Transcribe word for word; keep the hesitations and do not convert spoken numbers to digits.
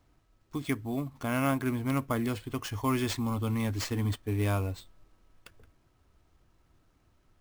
Πού και πού, κανένα γκρεμισμένο παλιόσπιτο ξεχώριζε στη μονοτονία της έρημης πεδιάδας.